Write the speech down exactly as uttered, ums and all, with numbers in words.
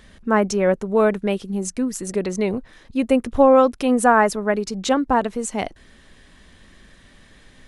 My dear, at the word of making his goose as good as new, you'd think the poor old king's eyes were ready to jump out of his head.